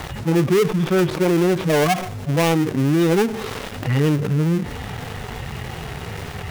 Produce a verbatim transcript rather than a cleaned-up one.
And we did for the first twenty minutes, we're up one nil. And um,